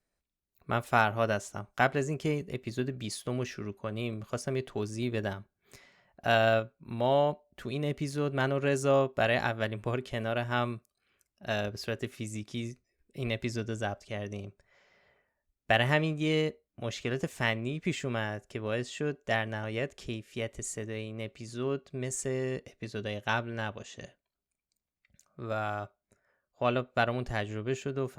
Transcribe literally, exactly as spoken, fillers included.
من فرهاد هستم. قبل از اینکه اپیزود بیستم رو شروع کنیم میخواستم یه توضیح بدم. ما تو این اپیزود من و رضا برای اولین بار کنار هم به صورت فیزیکی این اپیزود رو ضبط کردیم. برای همین یه مشکلات فنی پیش اومد که باعث شد در نهایت کیفیت صدای این اپیزود مثل اپیزودهای قبل نباشه و حالا برامون تجربه شد و